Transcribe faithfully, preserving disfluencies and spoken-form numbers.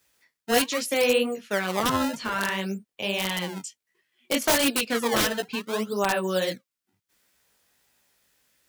waitressing for a long time, and it's funny because a lot of the people who I would